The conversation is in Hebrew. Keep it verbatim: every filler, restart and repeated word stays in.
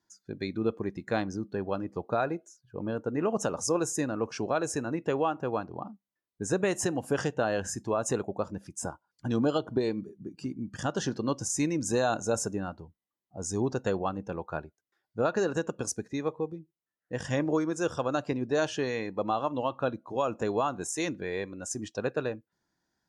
ובעידוד הפוליטיקאים זהות טיוואנית לוקלית, שאומרת אני לא רוצה לחזור לסין, אני לא קשורה לסין, אני טיוואן, טיוואן, טיוואן. וזה בעצם הופך את הסיטואציה לכל כך נפיצה. אני אומר רק, ב, ב, כי מבחינת השלטונות הסינים זה, זה הסדין האדום, הזהות הטיוואנית הלוקלית. ורק כדי לתת את הפרספקטיבה, קובי, איך הם רואים את זה? בכוונה, כי אני יודע שבמערב נורא קל לקרוא על טיוואן וסין, והם מנסים להשתלט עליהם.